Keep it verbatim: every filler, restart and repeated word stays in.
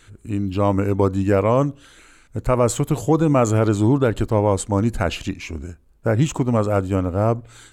این جامعه با دیگران توسط خود مظهر ظهور در کتاب آسمانی تشریع شده. در هیچ کدوم از ادیان قبل